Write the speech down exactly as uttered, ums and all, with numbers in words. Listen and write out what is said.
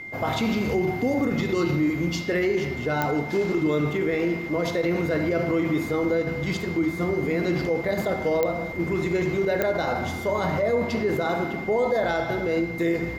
A partir de outubro de dois mil e vinte e três, já outubro do ano que vem, nós teremos ali a proibição da distribuição e venda de qualquer sacola, inclusive as biodegradáveis, só a reutilizável que poderá também ter